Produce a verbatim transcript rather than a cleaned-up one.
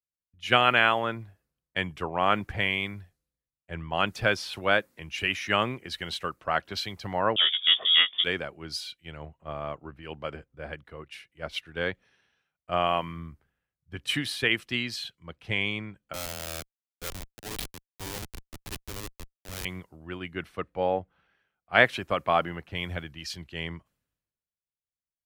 John Allen and Daron Payne and Montez Sweat and Chase Young is going to start practicing tomorrow. That was, you know, uh, revealed by the, the head coach yesterday. Um, the two safeties, McCain, uh, playing really good football. I actually thought Bobby McCain had a decent game